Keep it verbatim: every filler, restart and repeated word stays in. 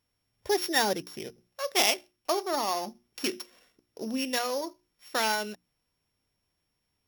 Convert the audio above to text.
Personality cute. Okay. Overall, cute. We know from